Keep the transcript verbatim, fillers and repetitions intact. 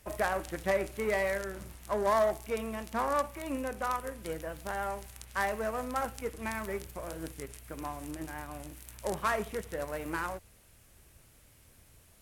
walked out to take the air, a-walking and talking, the daughter did a vow. I will and must get married, for the fits come on me now. Oh, hush your silly mouth.